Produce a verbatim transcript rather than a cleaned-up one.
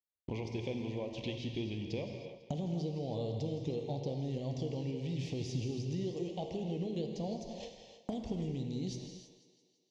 Bonjour Stéphane, bonjour à toute l'équipe et aux auditeurs. Alors nous allons euh, donc euh, entamer, entrer dans le vif, si j'ose dire, après une longue attente, un Premier ministre